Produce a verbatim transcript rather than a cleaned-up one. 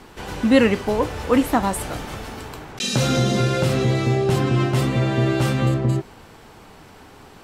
Bureau report Odisha Bhaskar.